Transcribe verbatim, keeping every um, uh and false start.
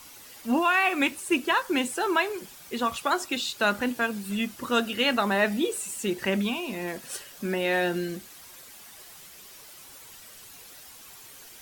Ouais, mais tu sais, Cap, mais ça, même, genre, je pense que je suis en train de faire du progrès dans ma vie, c'est très bien, euh, mais, euh,